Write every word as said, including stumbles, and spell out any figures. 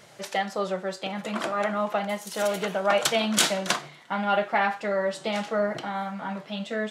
Stencils are for stamping, so I don't know if I necessarily did the right thing because I'm not a crafter or a stamper. Um, I'm a painter.